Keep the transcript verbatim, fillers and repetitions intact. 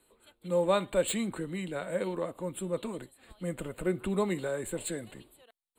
novantacinquemila euro a consumatori, mentre trentunomila a esercenti.